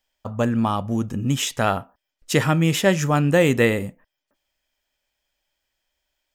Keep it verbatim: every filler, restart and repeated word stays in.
بل معبود نشته چې همیشه ژوندی دی.